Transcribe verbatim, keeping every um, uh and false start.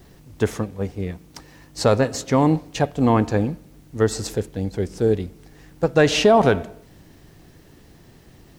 differently here. So that's John chapter nineteen, verses fifteen through thirty. But they shouted,